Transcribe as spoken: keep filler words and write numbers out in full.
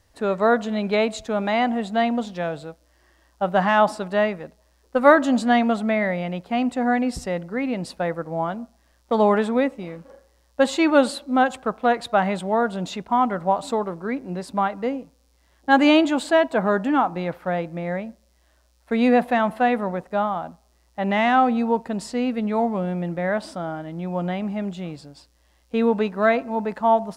to a virgin engaged to a man whose name was Joseph, of the house of David. The virgin's name was Mary, and he came to her and he said, Greetings, favored one, the Lord is with you. But she was much perplexed by his words, and she pondered what sort of greeting this might be. Now the angel said to her, Do not be afraid, Mary, for you have found favor with God. And now you will conceive in your womb and bear a son, and you will name him Jesus. He will be great and will be called the